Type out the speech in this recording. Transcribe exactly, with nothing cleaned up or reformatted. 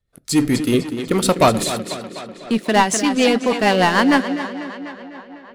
τζι πι τι και μας απάντησε. Η φράση «βλέπω καλά»